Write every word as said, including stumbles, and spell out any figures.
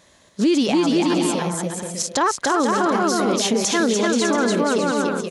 Really, Really, Alice, stop calling and tell me what's wrong with you.